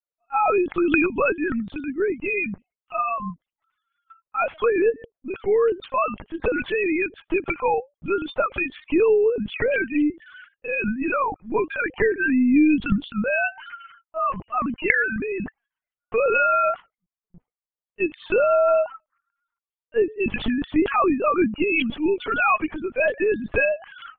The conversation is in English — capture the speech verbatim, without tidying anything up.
obviously League of Legends is a great game. Um, I've played it before. It's fun. It's entertaining. It's difficult. There's definitely skill and strategy, and you know what kind of character you use and this and that. Um, I'm a Garen main, but uh, it's uh, it's interesting to see how these other games will turn out, because the fact is that